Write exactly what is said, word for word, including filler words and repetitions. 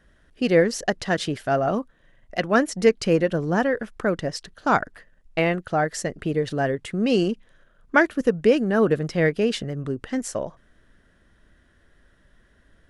Peters, a touchy fellow, at once dictated a letter of protest to Clark, and Clark sent Peters' letter to me, marked with a big note of interrogation in blue pencil.